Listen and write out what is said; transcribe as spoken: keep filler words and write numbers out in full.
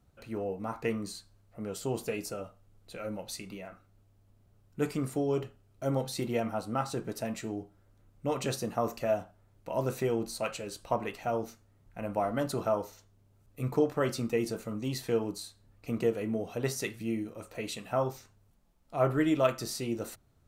your mappings from your source data to OMOP C D M. Looking forward, OMOP C D M has massive potential, not just in healthcare, but other fields such as public health and environmental health. Incorporating data from these fields can give a more holistic view of patient health. I would really like to see the